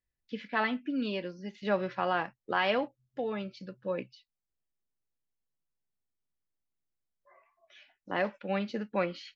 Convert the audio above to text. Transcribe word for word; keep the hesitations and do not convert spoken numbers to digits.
que fica lá em Pinheiros. Não sei se você já ouviu falar. Lá é o point do point. Lá é o point do point.